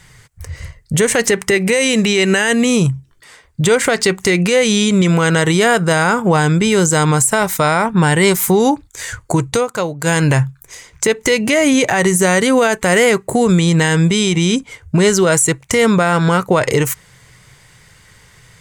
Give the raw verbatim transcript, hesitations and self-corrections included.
Joshua Cheptegei ndiye nani? Joshua Cheptegei ni mwanariadha wa mbio za masafa marefu kutoka Uganda. Cheptegei alizaliwa tarehe kumi na mbili mwezi wa Septemba mwaka wa elfu